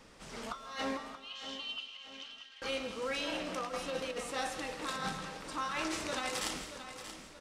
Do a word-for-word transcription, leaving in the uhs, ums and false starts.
In green, those are the assessment times that I